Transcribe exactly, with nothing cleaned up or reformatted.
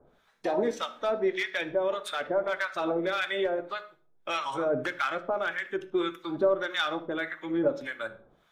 त्यांनी सत्ता दिली, त्यांच्यावर साठ्या टाट्या चालवल्या आणि याचं जे कारस्थान आहे ते तुमच्यावर त्यांनी आरोप केला की तुम्ही रचलेला आहे.